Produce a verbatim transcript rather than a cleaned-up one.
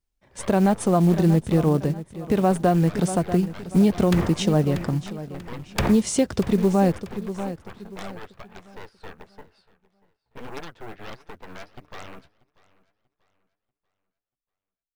Страна целомудренной природы, первозданной красоты, не тронутой человеком. Не все, кто пребывает